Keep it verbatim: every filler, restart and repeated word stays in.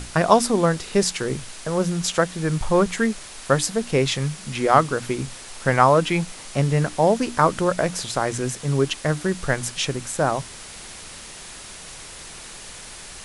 I also learned history and was instructed in poetry, versification, geography, chronology, and in all the outdoor exercises in which every prince should excel.